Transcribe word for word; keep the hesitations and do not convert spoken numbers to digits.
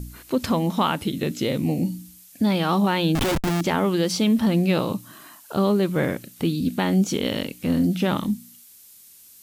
不同话题的节目。那也要欢迎最近加入的新朋友 Oliver、 李班杰跟 John。